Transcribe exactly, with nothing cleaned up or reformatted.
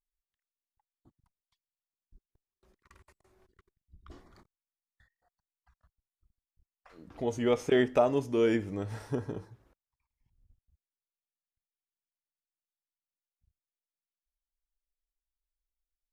Conseguiu acertar nos dois, né?